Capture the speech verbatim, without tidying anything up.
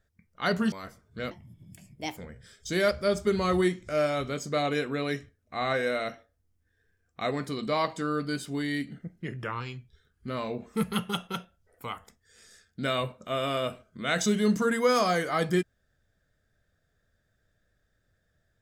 I appreciate life. Yep. Definitely. So yeah, that's been my week. Uh, that's about it, really. I uh, I went to the doctor this week. You're dying? No. Fuck. No. Uh, I'm actually doing pretty well. I, I did.